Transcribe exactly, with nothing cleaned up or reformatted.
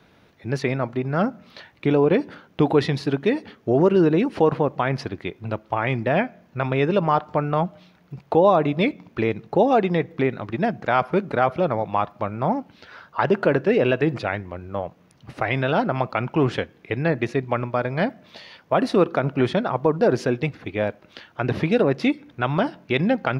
என்ன செய்யணும் அப்படின்னா கீழே ஒரு டூ கொஷின்ஸ் இருக்குது, ஒவ்வொரு இதுலேயும் ஃபோர் ஃபோர் பாயிண்ட்ஸ் இருக்குது. இந்த பாயிண்ட்டை நம்ம எதில் மார்க் பண்ணோம்? Coordinate plane. கோஆர்டினேட் பிளேன் அப்படின்னா கிராஃபு, கிராஃபில் நம்ம மார்க் பண்ணோம். அதுக்கடுத்து எல்லாத்தையும் ஜாயின் பண்ணோம். ஃபைனலாக நம்ம கன்க்ளூஷன் என்ன டிசைட் பண்ணும் பாருங்கள். What is your conclusion about the resulting figure? அந்த ஃபிகரை வச்சு நம்ம என்ன கன்